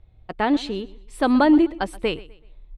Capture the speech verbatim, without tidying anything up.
हातांशी संबंधित असते.